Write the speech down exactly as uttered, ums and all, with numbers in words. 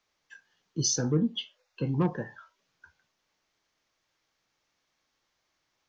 Et symbolique qu'alimentaire.